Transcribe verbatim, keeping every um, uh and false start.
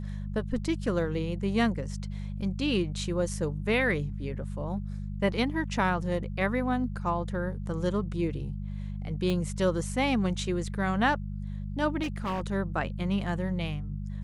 but particularly the youngest. Indeed, she was so very beautiful that in her childhood everyone called her the Little Beauty, and being still the same when she was grown up, nobody called her by any other name.